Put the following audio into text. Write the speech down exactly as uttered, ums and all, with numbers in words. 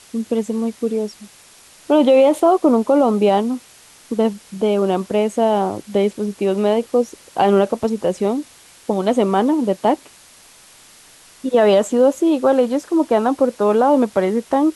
Me parece muy curioso. Bueno, yo había estado con un colombiano de, de una empresa de dispositivos médicos en una capacitación, como una semana de T A C, y había sido así, igual ellos como que andan por todo lado, y me parece tan